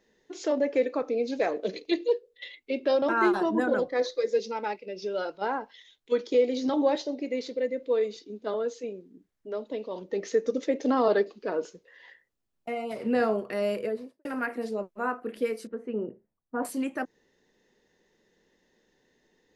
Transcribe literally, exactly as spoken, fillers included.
São daquele copinho de vela. Então não tem Ah, como não, não. colocar as coisas na máquina de lavar, porque eles não gostam que deixe para depois. Então, assim, não tem como, tem que ser tudo feito na hora aqui em casa. É, não, é, a gente põe na máquina de lavar porque, tipo assim, facilita